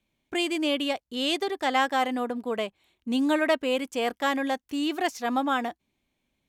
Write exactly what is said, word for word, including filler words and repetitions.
പ്രീതി നേടിയ ഏതൊരു കലാകാരനോടും കൂടെ നിങ്ങളുടെ പേര് ചേർക്കാനുള്ള തീവ്രശ്രമമാണ്.